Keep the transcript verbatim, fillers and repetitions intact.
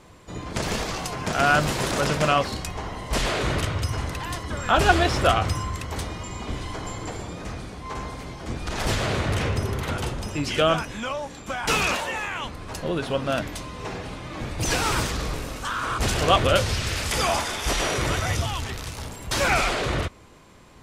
Um, where's everyone else? How did I miss that? He's gone. Oh, there's one there. Well, that worked.